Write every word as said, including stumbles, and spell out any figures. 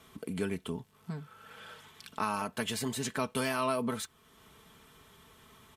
igelitu. Hmm. A takže jsem si říkal, to je ale obrovský